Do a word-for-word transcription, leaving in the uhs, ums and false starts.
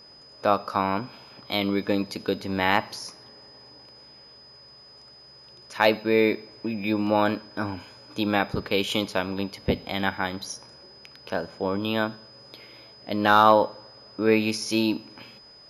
dot com, and we're going to go to maps, type where you want oh, the map location. So I'm going to put Anaheim, California. And now where you see